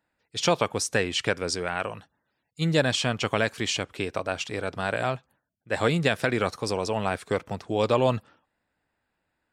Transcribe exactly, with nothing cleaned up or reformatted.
És csatlakozz te is kedvező áron. Ingyenesen csak a legfrissebb két adást éred már el, de ha ingyen feliratkozol az onlifekör pont hu oldalon,